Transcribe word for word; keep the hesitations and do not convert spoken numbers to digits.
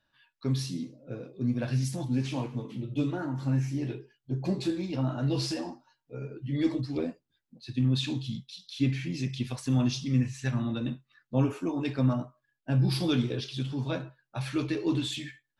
comme si, euh, au niveau de la résistance, nous étions avec nos, nos deux mains en train d'essayer de, de contenir un, un océan euh, du mieux qu'on pouvait. C'est une émotion qui, qui, qui épuise et qui est forcément légitime et nécessaire à un moment donné. Dans le flot, on est comme un, un bouchon de liège qui se trouverait à flotter au-dessus